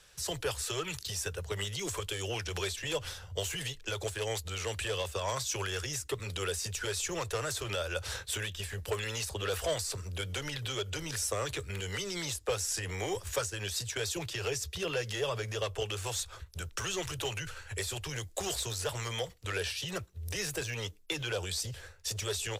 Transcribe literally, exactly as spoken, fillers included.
cent personnes qui, cet après-midi, au fauteuil rouge de Bressuire, ont suivi la conférence de Jean-Pierre Raffarin sur les risques de la situation internationale. Celui qui fut Premier ministre de la France de deux mille deux à deux mille cinq ne minimise pas ses mots face à une situation qui respire la guerre avec des rapports de force de plus en plus tendus et surtout une course aux armements de la Chine, des États-Unis et de la Russie. Situation